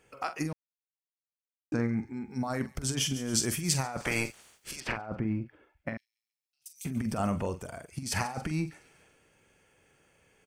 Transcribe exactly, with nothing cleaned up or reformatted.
I, you know, thing, my position is if he's happy, he's happy, and nothing can be done about that. He's happy.